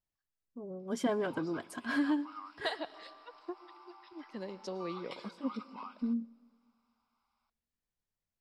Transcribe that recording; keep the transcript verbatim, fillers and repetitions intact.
我我现在没有珍珠奶茶。可能你周围有。嗯，